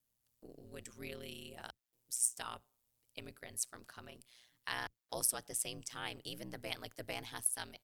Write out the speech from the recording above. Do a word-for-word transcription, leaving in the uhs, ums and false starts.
would really uh, stop immigrants from coming. Uh, also, at the same time, even the ban, like the ban has some